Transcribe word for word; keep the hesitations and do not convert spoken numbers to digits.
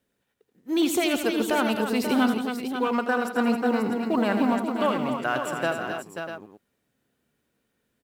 Niin se just, että tämä on niinku siis ihan kuulemma tällaista niin kunnianhimoista toimintaa, että sitä